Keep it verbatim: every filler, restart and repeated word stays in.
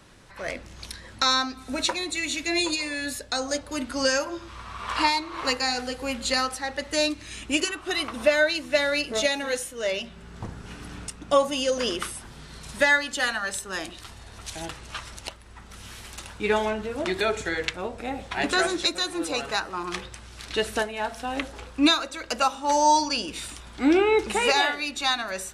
Um, what you're going to do is you're going to use a liquid glue pen, like a liquid gel type of thing. You're going to put it very, very generously over your leaf. Very generously. You don't want to do it? You go, Trude. Okay. I it doesn't, it doesn't take that long. Just on the outside? No, it's the whole leaf. Okay. Very generous.